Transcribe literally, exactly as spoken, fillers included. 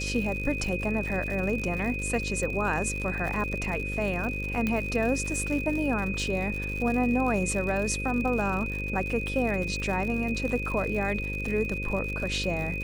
She had partaken of her early dinner, such as it was, for her appetite failed, and had dozed asleep in the armchair when a noise arose from below, like a carriage driving into the courtyard through the porte cochere.